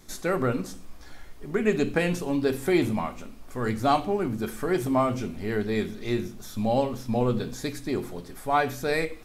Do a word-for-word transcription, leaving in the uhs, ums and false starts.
disturbance, it really depends on the phase margin. For example, if the phase margin here it is, is small, smaller than sixty or forty-five, say,